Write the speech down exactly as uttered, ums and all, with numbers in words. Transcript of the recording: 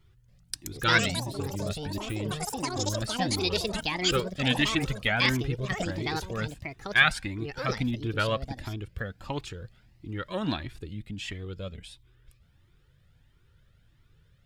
It was Gandhi, so he must be the change in addition to gathering so, in addition to gathering people to pray, it's worth asking, how can you develop the kind of prayer culture in your own life that you can share with others?